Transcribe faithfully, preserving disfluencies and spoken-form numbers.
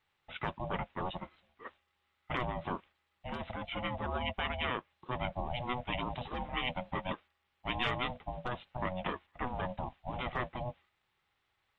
資格が発表されている。그러면서 이를 설치는 상황이 빠르냐? 그러면 보이는 배경도 설명이 됐다며. 왜냐하면 동파 스프만이라 그런 방도 문제사 등